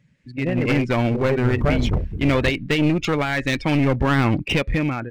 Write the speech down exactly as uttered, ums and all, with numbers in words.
get in the end zone, whether it be, you know, they, they neutralized Antonio Brown, kept him out of